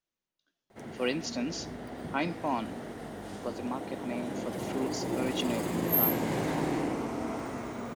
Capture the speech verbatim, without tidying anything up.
For instance, Hein Pon was the market name for the fruits originating in Thailand.